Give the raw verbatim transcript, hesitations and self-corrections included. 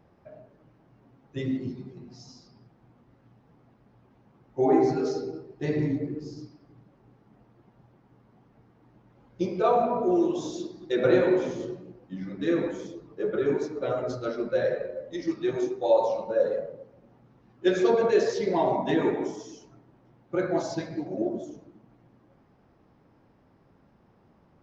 terríveis. Coisas terríveis. Então, os hebreus e judeus, hebreus antes da Judéia e judeus pós-Judéia, eles obedeciam a um Deus preconceituoso.